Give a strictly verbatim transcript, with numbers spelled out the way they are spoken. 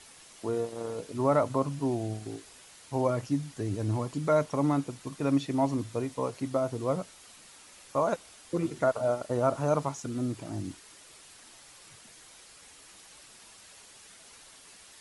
والورق برضو هو اكيد يعني هو اكيد بعت، طالما انت بتقول كده مشي معظم الطريق فهو اكيد بعت الورق. فهو يقول لك على هيعرف احسن مني كمان.